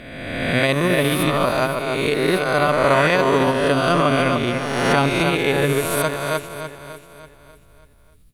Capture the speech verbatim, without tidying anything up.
ਮੈਨੂੰ ਨਹੀਂ ਸੀ ਪਤਾ ਕਿ ਇਸ ਤਰ੍ਹਾਂ ਪ੍ਰਾਹੁਣਿਆਂ ਤੋਂ ਚੰਦਾ ਮੰਗਣ ਦੀ ਸ਼ਾਂਤੀ ਇਸ ਦਿਲ ਵਿੱਚ